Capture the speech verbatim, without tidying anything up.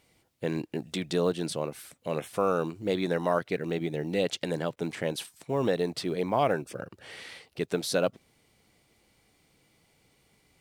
and due diligence on a, on a firm, maybe in their market or maybe in their niche, and then help them transform it into a modern firm. Get them set up